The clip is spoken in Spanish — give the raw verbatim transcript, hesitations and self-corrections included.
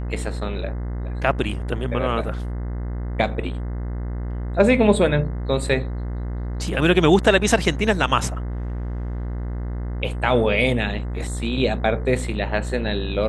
Esas son las... las Capri, también van a anotar. Capri. Así como suena, entonces... Sí, a mí lo que me gusta de la pizza argentina es la masa. Está buena, es que sí, aparte si las hacen al horno